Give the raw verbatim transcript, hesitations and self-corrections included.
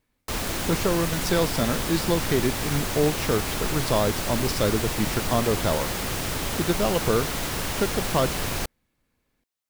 The showroom and sales center is located in an old church that resides on the site of the future condo tower. The developer took the project